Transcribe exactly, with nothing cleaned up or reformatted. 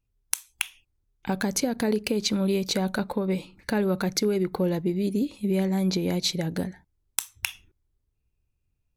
Akati akaliko ekimuli ekya kakobe kali wakati w'ebikoola bibiri ebya langi eya kiragala.